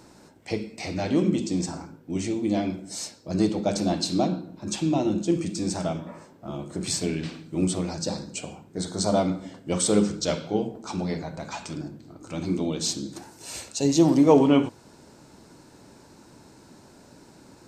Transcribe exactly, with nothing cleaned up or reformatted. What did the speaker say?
백 데나리온 빚진 사람, 우리식으로 그냥 완전히 똑같진 않지만 한 천만 원쯤 빚진 사람, 어, 그 빚을 용서를 하지 않죠. 그래서 그 사람 멱살을 붙잡고 감옥에 갖다 가두는 그런 행동을 했습니다. 자, 이제 우리가 오늘